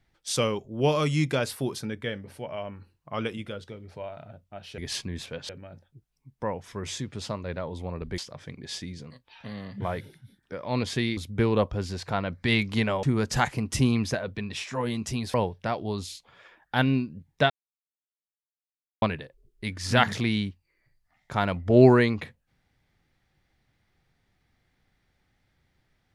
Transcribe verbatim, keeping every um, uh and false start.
So what are you guys' thoughts on the game before um I'll let you guys go before I, I share. Biggest snooze fest, yeah, man. Bro, for a Super Sunday, that was one of the biggest, I think, this season. Mm. Like, honestly, it was built up as this kind of big, you know, two attacking teams that have been destroying teams. Bro, that was, and that wanted it. Exactly mm. kind of boring.